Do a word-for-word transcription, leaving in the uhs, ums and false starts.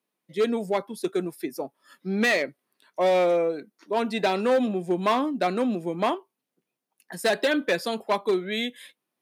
Dieu nous voit tout ce que nous faisons. Mais, euh, on dit dans nos mouvements, dans nos mouvements, certaines personnes croient que oui,